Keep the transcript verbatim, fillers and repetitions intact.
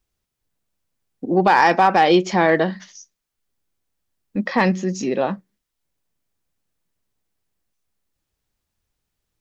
五百、八百、一千儿的，你看自己了。